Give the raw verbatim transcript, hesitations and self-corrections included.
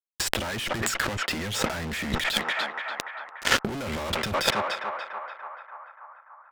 des Dreispitz-Quartiers einfügt. Unerwartet